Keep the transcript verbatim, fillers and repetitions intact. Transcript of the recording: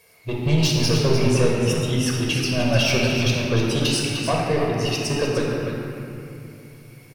Ведь нынче ни за что нельзя отнести исключительно на счет внешнеполитических факторов и дефицита